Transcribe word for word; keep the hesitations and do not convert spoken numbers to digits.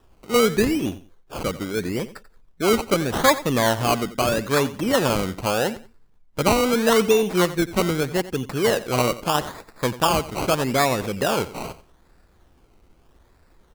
Maybe, said the idiot. Worse than the sulfonal habit by a great deal, I am told. But I am in no danger of becoming a victim to it while it costs from five to seven dollars a dose.